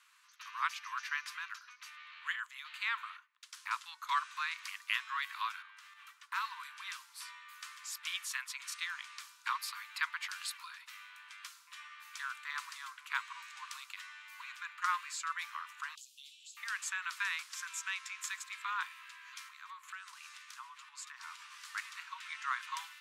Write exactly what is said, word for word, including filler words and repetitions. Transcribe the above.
garage door transmitter, rear view camera, Apple CarPlay and Android Auto, alloy wheels, speed sensing steering, outside temperature display. Here at family-owned Capital Ford Lincoln, we've been proudly serving our friends and neighbors here in Santa Fe since nineteen sixty-five. We have a friendly and knowledgeable staff ready to help you drive home